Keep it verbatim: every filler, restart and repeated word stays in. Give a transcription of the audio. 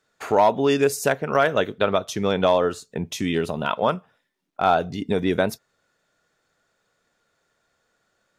probably the second right. Like I've done about two million dollars in two years on that one. Uh, the, you know, the events